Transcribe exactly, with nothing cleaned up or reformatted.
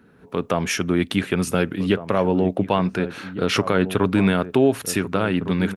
там щодо яких, я не знаю, як правило, окупанти шукають родини атовців, да, і до них